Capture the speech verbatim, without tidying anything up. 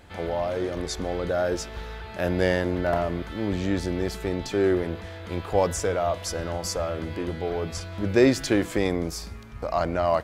Hawaii on the smaller days, and then um, was using this fin too in, in quad setups and also in bigger boards. With these two fins, I know I